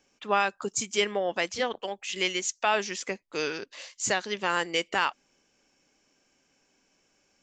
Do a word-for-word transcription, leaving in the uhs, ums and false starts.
toi quotidiennement, on va dire. Donc, je les laisse pas jusqu'à que ça arrive à un état